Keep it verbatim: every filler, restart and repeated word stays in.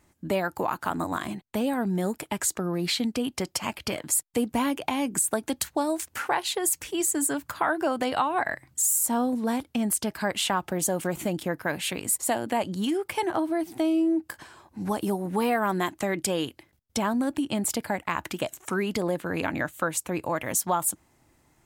their guac on the line. They are milk expiration date detectives. They bag eggs like the twelve precious pieces of cargo they are. So let Instacart shoppers overthink your groceries so that you can overthink what you'll wear on that third date. Download the Instacart app to get free delivery on your first three orders while